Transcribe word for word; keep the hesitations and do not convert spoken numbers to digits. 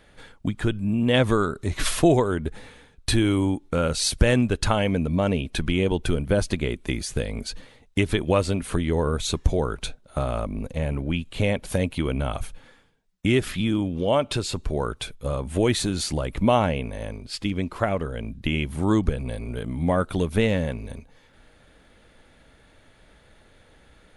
We could never afford to uh, spend the time and the money to be able to investigate these things if it wasn't for your support. Um, and we can't thank you enough. If you want to support uh, voices like mine and Steven Crowder and Dave Rubin and, and Mark Levin and